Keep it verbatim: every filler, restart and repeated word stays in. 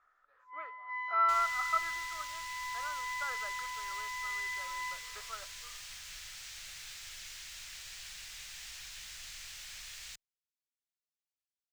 Wait, uh, how does it go again? I know the start is like grips on your waist, front waist, that way, but before that.